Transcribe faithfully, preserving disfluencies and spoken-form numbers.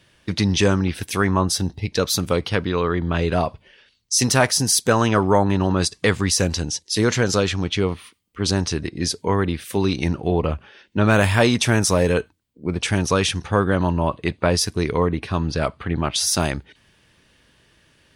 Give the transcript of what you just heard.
lived in Germany for three months and picked up some vocabulary made up. Syntax and spelling are wrong in almost every sentence. So your translation, which you have presented, is already fully in order. No matter how you translate it, with a translation program or not, it basically already comes out pretty much the same.